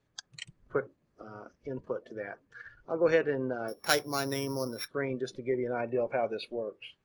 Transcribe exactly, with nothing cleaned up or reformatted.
put uh, input to that. I'll go ahead and uh, type my name on the screen just to give you an idea of how this works.